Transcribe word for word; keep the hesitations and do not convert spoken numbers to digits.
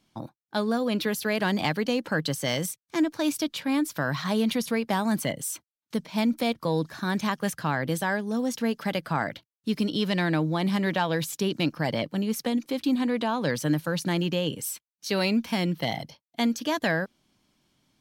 a low interest rate on everyday purchases, and a place to transfer high interest rate balances. The PenFed Gold Contactless Card is our lowest rate credit card. You can even earn a one hundred dollars statement credit when you spend fifteen hundred dollars in the first ninety days. Join PenFed, and together,